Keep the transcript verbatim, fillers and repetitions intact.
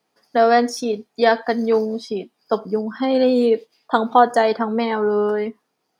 แล้วแว่นฉีดยากันยุง ฉีดตบยุงให้รีบ ทั้งพอใจทั้งแมวเลย